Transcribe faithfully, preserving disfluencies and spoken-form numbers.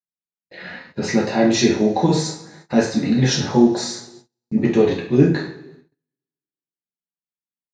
Das lateinische "hocus" heißt im Englischen "hoax" und bedeutet Ulk.